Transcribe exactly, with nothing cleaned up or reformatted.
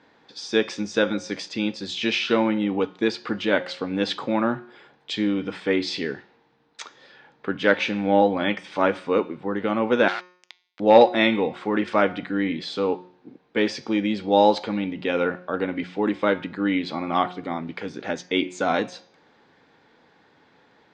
six and seven sixteenths. It's just showing you what this projects from this corner to the face here. Projection wall length, five foot. We've already gone over that. Wall angle, forty-five degrees. So basically these walls coming together are going to be forty-five degrees on an octagon because it has eight sides.